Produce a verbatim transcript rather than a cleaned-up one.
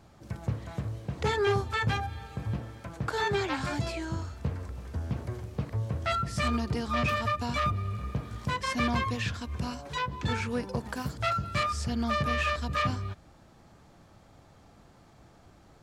Des mots, comme à la radio. Ça ne dérangera pas, ça n'empêchera pas de jouer aux cartes, ça n'empêchera pas